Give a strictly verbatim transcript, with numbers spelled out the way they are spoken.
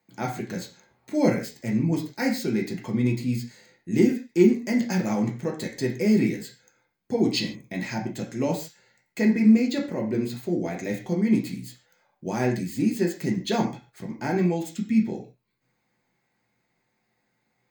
Africa's poorest and most isolated communities live in and around protected areas. Poaching and habitat loss can be major problems for wildlife communities, while diseases can jump from animals to people.